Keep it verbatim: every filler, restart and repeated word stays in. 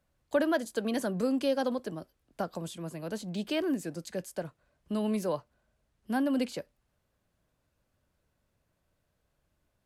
これまでちょっと皆さん文系かと思ってたかもしれませんが、私理系なんですよ。どっちかっつったら。脳みそは。何でもできちゃう。